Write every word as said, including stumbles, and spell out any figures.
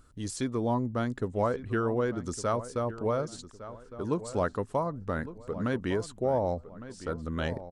You see the long bank of white here away to the south-southwest? It looks like a fog bank, but maybe a squall, said the mate.